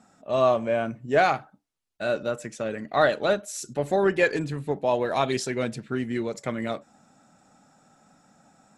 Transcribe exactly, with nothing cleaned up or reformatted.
Oh, man. Yeah, uh, that's exciting. All right, let's, before we get into football, we're obviously going to preview what's coming up